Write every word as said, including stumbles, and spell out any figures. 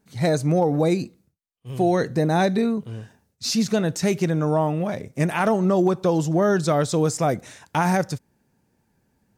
has more weight mm. for it than I do, mm. she's going to take it in the wrong way. And I don't know what those words are. So it's like, I have to